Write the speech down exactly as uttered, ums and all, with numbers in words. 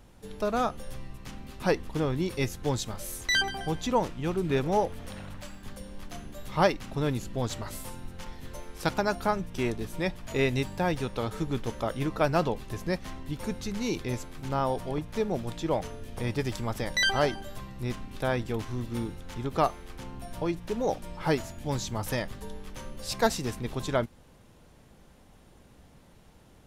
たら、はい、このようにスポーンします。もちろん夜でも、はい、このようにスポーンします。魚関係ですね、えー、熱帯魚とかフグとかイルカなどですね、陸地に、えー、スナーを置いてももちろん、えー、出てきません。はい、熱帯魚、フグ、イルカ置いても、はい、スポーンしません。しかしですね、こちら